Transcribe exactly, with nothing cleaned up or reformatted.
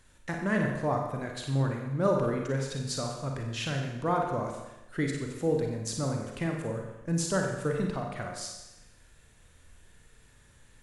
At nine o'clock the next morning, Melbury dressed himself up in shining broadcloth, creased with folding and smelling of camphor, and started for Hintock House.